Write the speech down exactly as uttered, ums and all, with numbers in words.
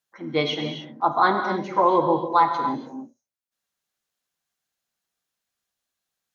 condition of uncontrollable flatulence.